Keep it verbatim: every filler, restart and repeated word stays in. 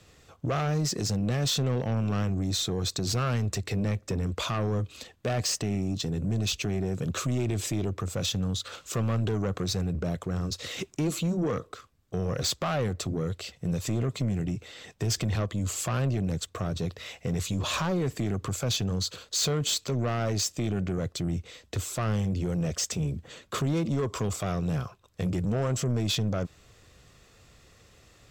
Rise is a national online resource designed to connect and empower backstage and administrative and creative theater professionals from underrepresented backgrounds. If you work or aspire to work in the theater community, this can help you find your next project. And if you hire theater professionals, search the Rise Theater Directory to find your next team. Create your profile now and get more information by